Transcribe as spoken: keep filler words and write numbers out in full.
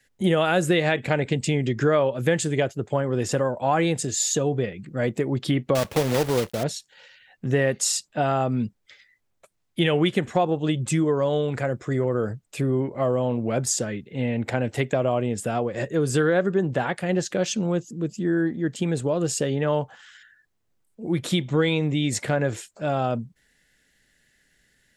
you know, as they had kind of continued to grow, eventually they got to the point where they said, our audience is so big, right, that we keep uh, pulling over with us that, um, you know, we can probably do our own kind of pre-order through our own website and kind of take that audience that way. Was there ever been that kind of discussion with, with your, your team as well to say, you know, we keep bringing these kind of, uh,